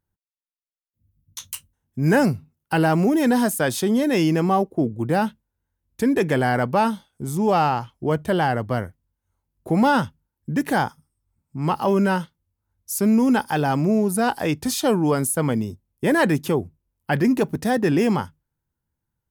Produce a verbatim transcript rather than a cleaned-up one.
Nan alamu ne na hasashen yanayi na mako guda tun daga Laraba zuwa wata Larabar, kuma duka ma'auna sun nuna alamu za a yi ta shan ruwan sama ne. Yana da kyau a dinga fita da lema.